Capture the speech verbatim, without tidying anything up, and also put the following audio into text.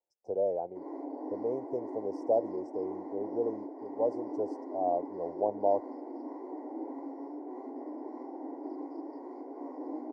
today. I mean, the main thing from this study is they, they really, it wasn't just, uh, you know, one mark